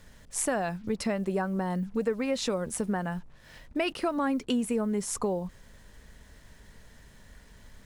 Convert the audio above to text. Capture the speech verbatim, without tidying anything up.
"Sir," returned the young man, with a reassurance of manner, "make your mind easy on this score.